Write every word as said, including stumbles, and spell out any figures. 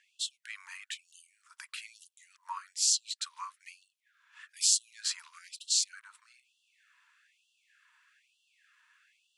arrangements would be made to you that the king of your mind ceased to love me as soon as he lost sight of me.